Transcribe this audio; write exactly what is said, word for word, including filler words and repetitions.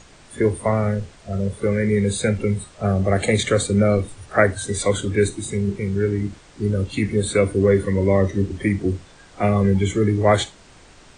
feel fine. I don't feel any of the symptoms. Um, but I can't stress enough practicing social distancing and really, you know, keeping yourself away from a large group of people, um, and just really watch